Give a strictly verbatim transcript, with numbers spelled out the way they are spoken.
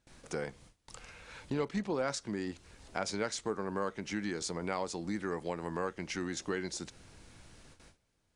day. You know, people ask me, as an expert on American Judaism and now as a leader of one of American Jewry's great institutions,